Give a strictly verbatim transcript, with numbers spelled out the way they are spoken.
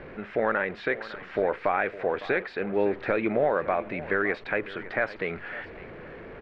four nine six, four five four six, and we'll tell you more about the various types of testing